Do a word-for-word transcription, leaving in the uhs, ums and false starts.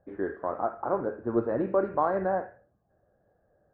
Patriot front. I, I don't know. Was anybody buying that?